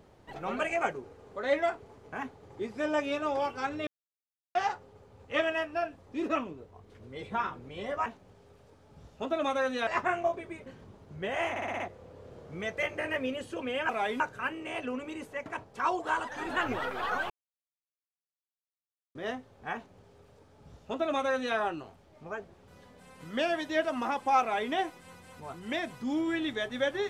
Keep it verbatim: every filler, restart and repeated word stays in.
number के बाटू पढ़ाई ना हैं इससे लगे ना वो कालनी ए मैंने ना तीर खानू मेहा मैं बात होता माता का दिया हंगो बीबी मैं මෙතෙන්ට නේ මිනිස්සු මේ රයින කන්නේ ලුණු මිරිස් එක්ක චව් ගාලා තිරන්නේ මේ ඈ හොඳට මතක තියාගන්න මොකද මේ විදියට මහපා රයිනේ මේ දූවිලි වැඩි වැඩි